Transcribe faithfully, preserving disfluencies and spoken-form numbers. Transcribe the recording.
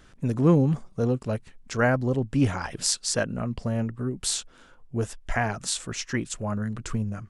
In the gloom, they looked like drab little beehives set in unplanned groups, with paths for streets wandering between them.